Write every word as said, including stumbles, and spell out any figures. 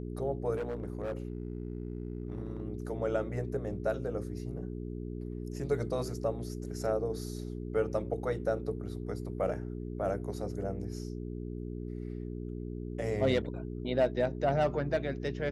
¿Cómo podremos mejorar? Mm, como el ambiente mental de la oficina. Siento que todos estamos estresados, pero tampoco hay tanto presupuesto para, para cosas grandes. Eh, Oye, pues, mira, ¿te has, te has dado cuenta que el techo de